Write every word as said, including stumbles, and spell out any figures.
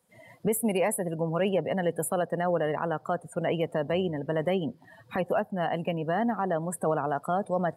باسم رئاسة الجمهورية بأن الاتصال تناول العلاقات الثنائية بين البلدين، حيث أثنى الجانبان على مستوى العلاقات وما